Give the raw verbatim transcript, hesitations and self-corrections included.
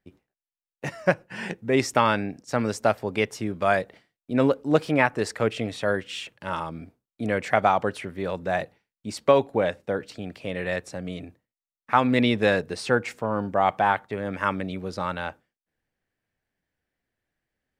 based on some of the stuff we'll get to. But, you know, looking at this coaching search, um, you know, Trev Alberts revealed that he spoke with thirteen candidates. I mean, how many the, the search firm brought back to him, how many was on a